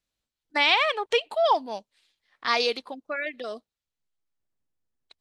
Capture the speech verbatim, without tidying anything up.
né? Não tem como. Aí ele concordou.